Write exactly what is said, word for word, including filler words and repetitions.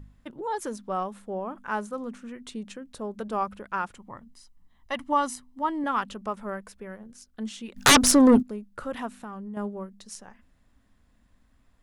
It was as well, for, as the literature teacher told the doctor afterwards, it was one notch above her experience, and she absolutely could have found no word to say.